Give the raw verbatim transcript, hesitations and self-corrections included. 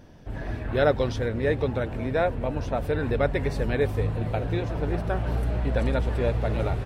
Y ahora, con serenidad y con tranquilidad, vamos a hacer el debate que se merece el Partido Socialista y también la sociedad española.